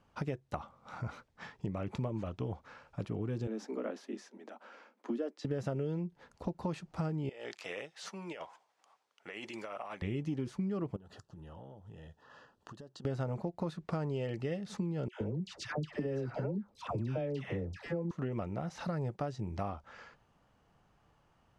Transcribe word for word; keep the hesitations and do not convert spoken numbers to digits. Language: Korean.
하겠다. 이 말투만 봐도 아주 오래전에 쓴 걸 알 수 있습니다. 부잣집에서는 코코 슈파니에게 숙녀, 레이디인가? 아, 레이디를 숙녀로 번역했군요. 예. 부잣집에 사는 코코 슈파니엘의 숙녀는 기찻길에 사는 손님의 트리움프를 만나 사랑에 빠진다.